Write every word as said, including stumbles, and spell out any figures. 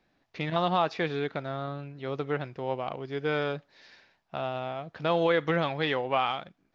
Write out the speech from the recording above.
平常的话，确实可能游的不是很多吧。我觉得，呃，可能我也不是很会游吧。